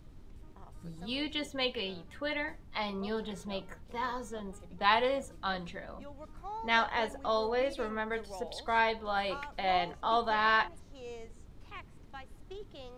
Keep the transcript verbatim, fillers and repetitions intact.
You just make a Twitter and you'll just make thousands. That is untrue. Now, as always, remember to subscribe, like, and all that.